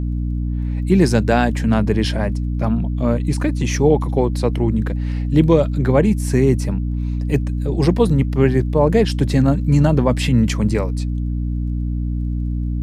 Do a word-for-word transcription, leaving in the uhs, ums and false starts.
или задачу надо решать, там, э, искать еще какого-то сотрудника, либо говорить с этим. Это уже поздно не предполагает, что тебе на, не надо вообще ничего делать.